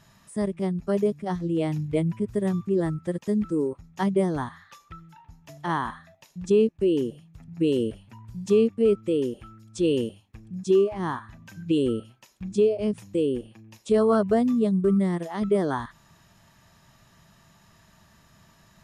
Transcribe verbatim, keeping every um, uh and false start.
Berdasarkan pada keahlian dan keterampilan tertentu, adalah A. J P, B. J P T, C. J A, D. J F T. Jawaban yang benar adalah